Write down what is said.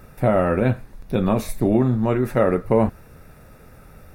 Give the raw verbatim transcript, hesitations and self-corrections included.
Fæle, denne stolen må du fæle på.